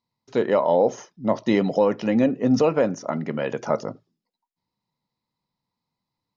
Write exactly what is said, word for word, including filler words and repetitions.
er auf, nachdem Reutlingen Insolvenz angemeldet hatte.